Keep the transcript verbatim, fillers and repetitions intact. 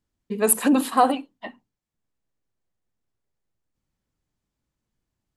Quando falo em...